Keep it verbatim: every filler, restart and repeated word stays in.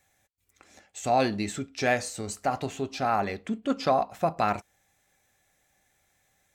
Soldi, successo, stato sociale, tutto ciò fa parte